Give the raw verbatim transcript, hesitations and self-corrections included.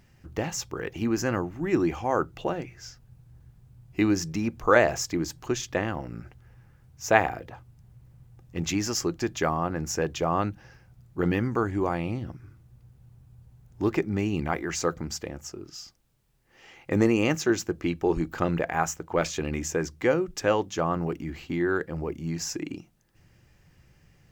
desperate. He was in a really hard place. He was depressed. He was pushed down, sad. And Jesus looked at John and said, John, remember who I am. Look at me, not your circumstances. And then he answers the people who come to ask the question, and he says, go tell John what you hear and what you see.